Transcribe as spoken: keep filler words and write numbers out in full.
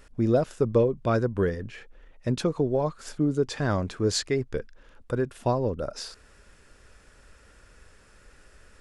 We left the boat by the bridge and took a walk through the town to escape it, but it followed us.